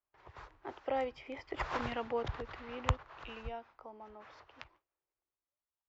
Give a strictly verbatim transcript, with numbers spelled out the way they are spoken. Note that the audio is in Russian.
Отправить весточку: не работает виджет Илья Колмановский.